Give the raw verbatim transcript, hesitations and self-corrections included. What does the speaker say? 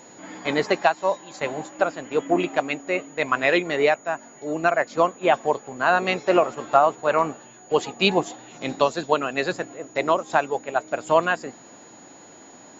En este caso, y según trascendió públicamente, de manera inmediata hubo una reacción y afortunadamente los resultados fueron positivos. Entonces, bueno, en ese tenor, salvo que las personas